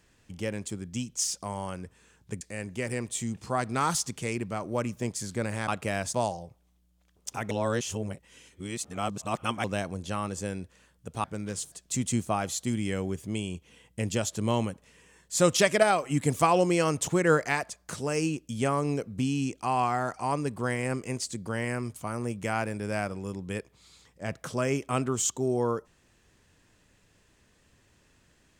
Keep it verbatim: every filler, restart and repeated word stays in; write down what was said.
get into the deets on the and get him to prognosticate about what he thinks is going to happen podcast fall. I glorish that when John is in the pop in this two two five studio with me in just a moment. So check it out. You can follow me on Twitter at Clay Young B R, on the gram, Instagram. Finally got into that a little bit at Clay underscore